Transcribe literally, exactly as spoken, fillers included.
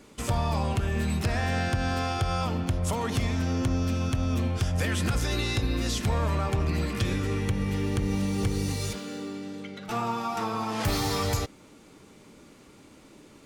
Falling down for you. There's nothing in this world I wouldn't do. Oh.